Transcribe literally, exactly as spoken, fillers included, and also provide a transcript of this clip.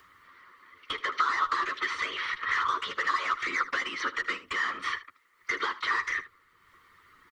Get the file out of the safe. I'll keep an eye out for your buddies with the big guns. Good luck, Jack.